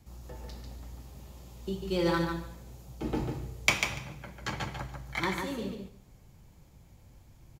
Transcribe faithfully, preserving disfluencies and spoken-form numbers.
Y quedan así.